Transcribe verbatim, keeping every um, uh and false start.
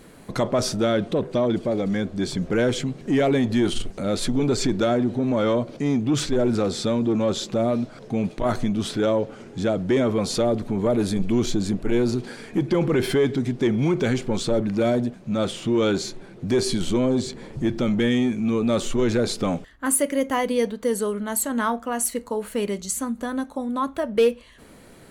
A capacidade total de pagamento desse empréstimo e, além disso, a segunda cidade com maior industrialização do nosso estado, com um parque industrial já bem avançado, com várias indústrias e empresas, e tem um prefeito que tem muita responsabilidade nas suas decisões e também no, na sua gestão. A Secretaria do Tesouro Nacional classificou Feira de Santana com nota B,